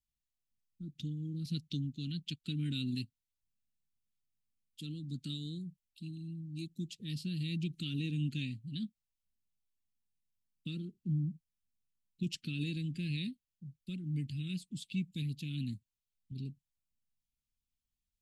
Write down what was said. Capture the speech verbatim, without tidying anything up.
वो थोड़ा सा तुमको ना चक्कर में डाल दे। चलो बताओ कि ये कुछ ऐसा है जो काले रंग का है है ना, पर उम, कुछ काले रंग का है पर मिठास उसकी पहचान है, मतलब